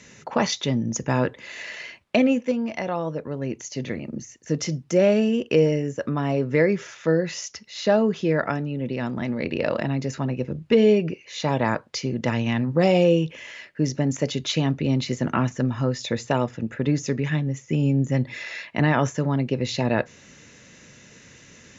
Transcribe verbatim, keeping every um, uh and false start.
questions about anything at all that relates to dreams. So today is my very first show here on Unity Online Radio, and I just want to give a big shout out to Diane Ray, who's been such a champion. She's an awesome host herself and producer behind the scenes, and and I also want to give a shout out